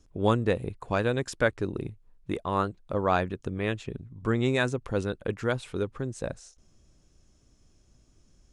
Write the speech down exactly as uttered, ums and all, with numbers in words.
One day, quite unexpectedly, the aunt arrived at the mansion, bringing as a present a dress for the princess.